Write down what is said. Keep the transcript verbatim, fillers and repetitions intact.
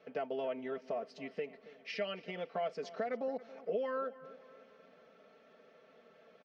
down below on your thoughts. Do you think Sean came across as credible, or